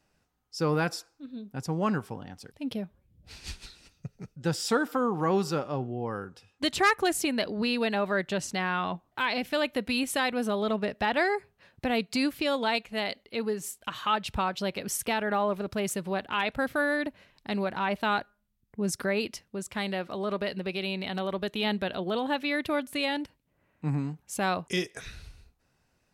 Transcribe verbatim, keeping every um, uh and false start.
So that's mm-hmm. that's a wonderful answer. Thank you. The Surfer Rosa Award. The track listing that we went over just now, I feel like the B-side was a little bit better, but I do feel like that it was a hodgepodge, like it was scattered all over the place of what I preferred and what I thought was great was kind of a little bit in the beginning and a little bit at the end, but a little heavier towards the end. Mm-hmm. So it